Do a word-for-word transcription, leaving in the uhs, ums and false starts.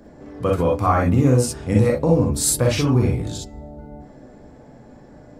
but were pioneers in their own special ways.